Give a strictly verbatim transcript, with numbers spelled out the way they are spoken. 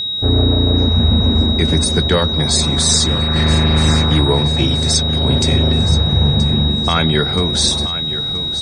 If it's the darkness you seek, you won't be disappointed. I'm your host.